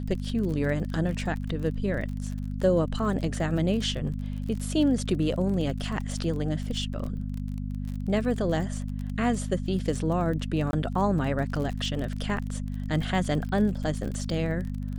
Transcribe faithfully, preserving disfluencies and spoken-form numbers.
peculiar and unattractive appearance, though upon examination it seems to be only a cat stealing a fishbone. Nevertheless, as the thief is large beyond all my recollection of cats, and has an unpleasant stare,